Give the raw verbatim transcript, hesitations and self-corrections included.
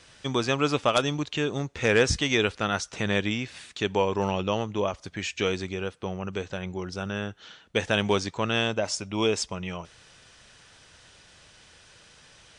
این بازی هم رضا فقط این بود که اون پرس که گرفتن از تنریف که با رونالدو هم دو هفته پیش جایزه گرفت به عنوان بهترین گلزن بهترین بازیکن دست دو اسپانیا.